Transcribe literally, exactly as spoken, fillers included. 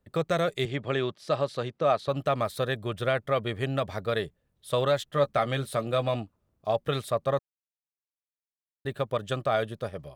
ଏକତାର ଏହିଭଳି ଉତ୍ସାହ ସହିତ ଆସନ୍ତା ମାସରେ ଗୁଜରାଟର ବିଭିନ୍ନ ଭାଗରେ ସୌରାଷ୍ଟ୍ର ତାମିଲ ସଙ୍ଗମମ୍ ଅପ୍ରେଲ ସତର ତାରିଖ ପର୍ଯ୍ୟନ୍ତ ଆୟୋଜିତ ହେବ ।